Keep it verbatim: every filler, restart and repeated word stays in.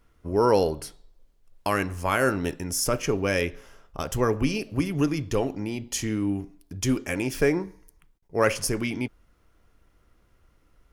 world, our environment in such a way uh, to where we we really don't need to do anything, or I should say we need